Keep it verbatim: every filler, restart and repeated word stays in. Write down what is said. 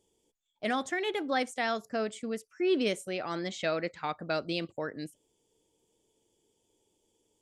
an alternative lifestyles coach who was previously on the show to talk about the importance